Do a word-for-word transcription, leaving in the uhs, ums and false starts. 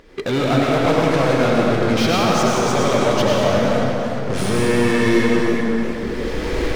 אני לא יכולתי כרגע בפגישה, זה חוזר על המון ששיים, ו...